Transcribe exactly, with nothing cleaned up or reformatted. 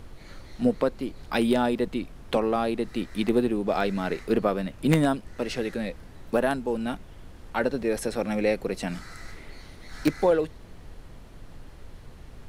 മുപ്പത്തി അയ്യായിരത്തി തൊള്ളായിരത്തി ഇരുപത് രൂപ ആയി മാറി ഒരു പവന്. ഇനി നാം പരിശോധിക്കുന്നത് വരാൻ പോകുന്ന അടുത്ത ദിവസത്തെ സ്വർണ്ണവിലയെക്കുറിച്ചാണ്. ഇപ്പോൾ